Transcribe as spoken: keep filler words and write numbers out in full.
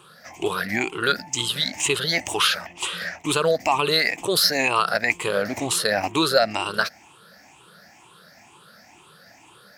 aura lieu le dix-huit février prochain. Nous allons parler concert avec le concert d'Ozam